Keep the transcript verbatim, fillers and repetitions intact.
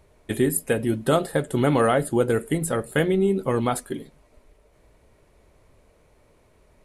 It is that you don't have to memorize whether things are feminine or masculine.